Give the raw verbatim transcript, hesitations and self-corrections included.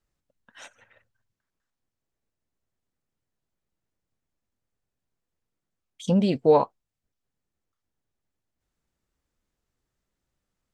平底锅。